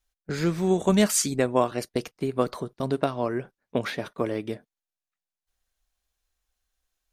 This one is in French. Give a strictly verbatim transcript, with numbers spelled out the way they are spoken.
Je vous remercie d'avoir respecté votre temps de parole, mon cher collègue.